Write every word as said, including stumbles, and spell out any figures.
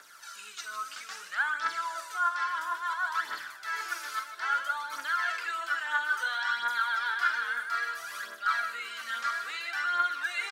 Dice que un año fa la donna che orava bambina qui